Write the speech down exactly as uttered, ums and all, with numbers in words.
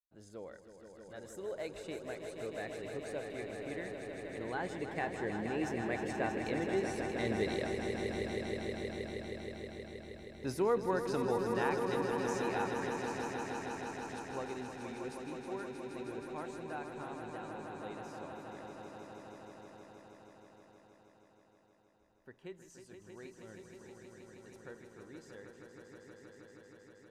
The Zorb. Now this little egg-shaped microscope actually hooks up to your computer and allows you to capture amazing microscopic images and video. The Zorb works on both Mac and P C operating systems. Just plug it into a U S B port and then go to Parson dot com and download the latest software. For kids, this is a great learning tool. It's perfect for research.